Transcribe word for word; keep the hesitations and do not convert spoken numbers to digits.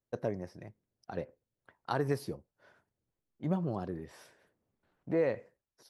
やったらいいんですね。あれ。あれですよ。今もあれです。で、